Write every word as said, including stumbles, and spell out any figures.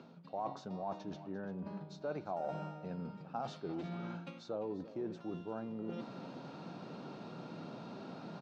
clocks and watches during study hall in high school. So the kids would bring